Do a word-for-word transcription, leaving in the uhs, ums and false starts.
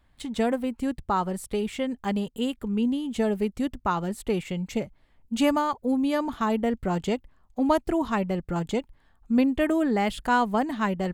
જળવિદ્યુત power station અને એક mini જળવિદ્યુત power station છે, જેમાં Umiam hydel project, Umtru hydel project, Myntdu Leshka one hydel